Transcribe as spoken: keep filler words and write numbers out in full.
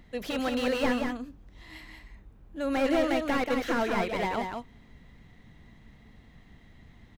หรือพิมพ์วันนี้หรือยังรู้ไหมเรื่องในกลายเป็นข่าวใหญ่ไปแล้ว